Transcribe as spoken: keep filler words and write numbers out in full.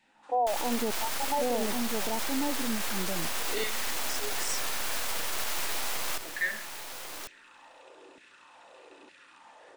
Angiografखौ नायग्रोनो सानदों. eight, six. Okay.